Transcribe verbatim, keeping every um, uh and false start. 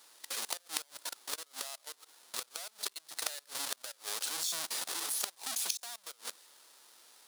een kopie horen daar ook de ruimte in te krijgen die erbij hoort. Het is een, een goed verstaande